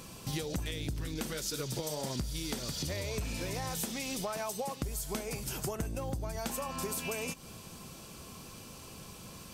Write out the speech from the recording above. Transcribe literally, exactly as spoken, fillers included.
Yo, A, bring the rest of the bomb, yeah. Hey, they ask me why I walk this way, wanna know why I talk this way.